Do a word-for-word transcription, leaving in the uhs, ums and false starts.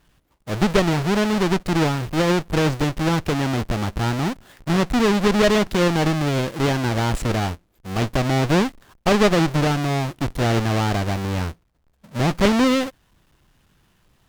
Odinga nĩ ahũranĩire gĩturwa gĩa ũpresidenti wa Kenya maita matano na hatirĩ igeria rĩake na rimwe rĩanagacĩra. Maita mothe augaga ithurano itiarĩ na waragania. Mwaka-inĩ